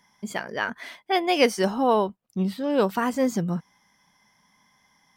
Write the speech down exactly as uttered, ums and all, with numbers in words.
想这样。但那个时候你说有发生什么